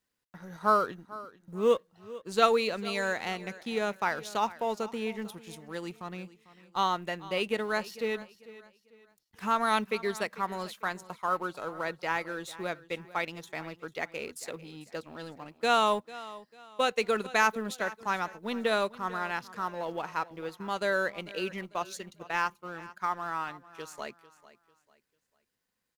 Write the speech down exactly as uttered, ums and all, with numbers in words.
her, her Zoe, Amir, and Nakia fire softballs at the agents, which is really funny. Um, then they get arrested. Kamran figures that Kamala's friends at the harbors are Red Daggers who have been fighting his family for decades, so he doesn't really want to go. But they go to the bathroom and start to climb out the window. Kamran asks Kamala what happened to his mother. An agent busts into the bathroom. Kamran just like